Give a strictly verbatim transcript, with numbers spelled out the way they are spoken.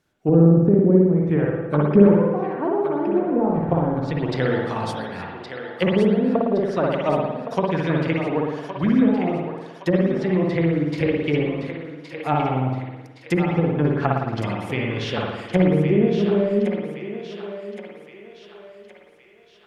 We're on the same wavelength here. That's good. I don't find a single Terry cause right now. Anything that's like, oh, Cook is going to take the word. We don't David Singletary taking, um, didn't think no cutting job, finish up. Hey, finish away.